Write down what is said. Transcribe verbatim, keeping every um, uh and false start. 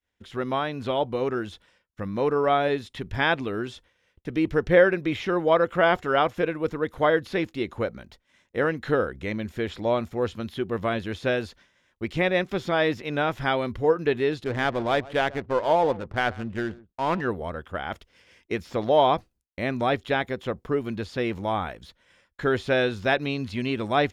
reminds all boaters, from motorized to paddlers, to be prepared and be sure watercraft are outfitted with the required safety equipment. Aaron Kerr, Game and Fish Law Enforcement Supervisor, says, "We can't emphasize enough how important it is to have a life jacket for all of the passengers on your watercraft. It's the law, and life jackets are proven to save lives." Kerr says that means you need a life